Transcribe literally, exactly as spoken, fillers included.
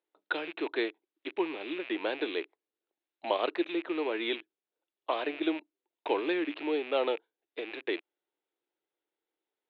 കളിക്കൊക്കെ ഇപ്പോൾ നല്ല ഡിമാൻഡല്ലേ? മാർക്കറ്റിലേക്കുള്ള വഴിയിൽ ആരെങ്കിലും കൊള്ളയടിക്കുമോ എന്നാണ് എന്റെ ടെൻഷൻ.